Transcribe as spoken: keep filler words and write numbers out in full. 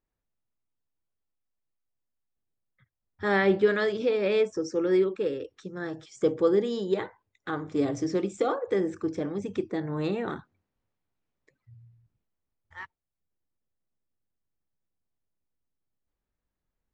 Ay, yo no dije eso, solo digo que, que, mae, que usted podría ampliar sus horizontes, escuchar musiquita nueva.